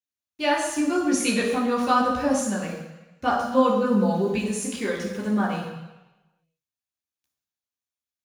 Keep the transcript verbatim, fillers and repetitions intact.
Yes, you will receive it from your father personally, but Lord Wilmore will be the security for the money.